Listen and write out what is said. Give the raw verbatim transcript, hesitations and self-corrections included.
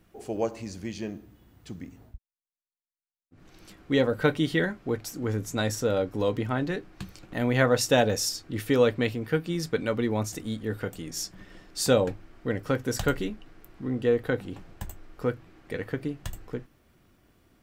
for what his vision to be. We have our cookie here, which with its nice uh, glow behind it. And we have our status. You feel like making cookies, but nobody wants to eat your cookies. So we're going to click this cookie. We're going to get a cookie. Click, get a cookie, click.